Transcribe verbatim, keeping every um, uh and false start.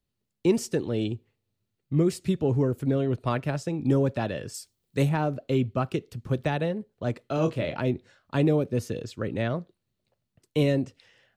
instantly, most people who are familiar with podcasting know what that is. They have a bucket to put that in. Like, okay, I, I know what this is right now. And